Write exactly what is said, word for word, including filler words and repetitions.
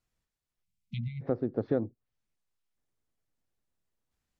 esta situación.